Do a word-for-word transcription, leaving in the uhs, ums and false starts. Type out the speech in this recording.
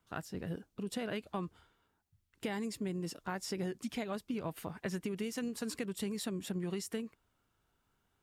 retssikkerhed. Og du taler ikke om gerningsmændenes retssikkerhed. De kan også blive offer. Altså, det er jo det, sådan, sådan skal du tænke som, som jurist, ikke?